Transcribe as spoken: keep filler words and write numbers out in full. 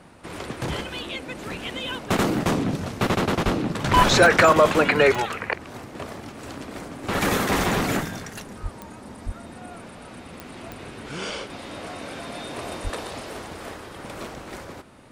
Enemy infantry in the open! SATCOM uplink enabled.